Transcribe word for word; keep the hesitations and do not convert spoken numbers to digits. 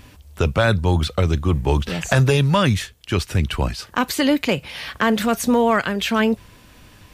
the bad bugs are the good bugs, yes. and they might just think twice. Absolutely. And what's more, I'm trying